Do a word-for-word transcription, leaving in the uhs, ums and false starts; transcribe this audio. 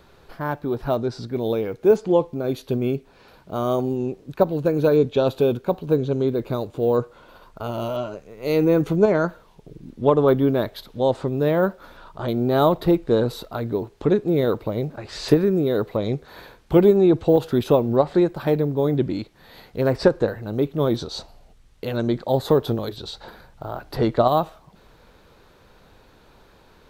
happy with how this is going to lay out. This looked nice to me. Um, a couple of things I adjusted, a couple of things I made account for. Uh, and then from there, what do I do next? Well, from there, I now take this, I go put it in the airplane, I sit in the airplane, put it in the upholstery so I'm roughly at the height I'm going to be, and I sit there and I make noises. And I make all sorts of noises. Uh, take off.